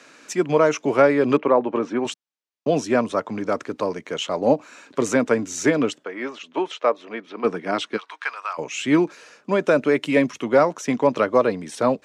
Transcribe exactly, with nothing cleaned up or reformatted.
Cia de Moraes Correia, natural do Brasil, está há onze anos à comunidade católica Shalom, presente em dezenas de países, dos Estados Unidos a Madagascar, do Canadá ao Chile. No entanto, é aqui em Portugal que se encontra agora em missão